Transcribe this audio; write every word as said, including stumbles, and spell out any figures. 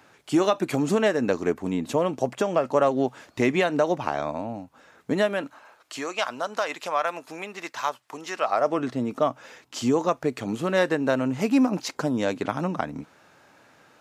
기억 앞에 겸손해야 된다 그래 본인. 저는 법정 갈 거라고 대비한다고 봐요. 왜냐하면 기억이 안 난다 이렇게 말하면 국민들이 다 본질을 알아버릴 테니까 기억 앞에 겸손해야 된다는 해기망측한 이야기를 하는 거 아닙니까?